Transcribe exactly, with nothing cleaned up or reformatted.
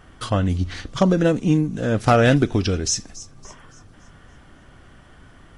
خانگی. میخوام ببینم این فرایند به کجا رسیده.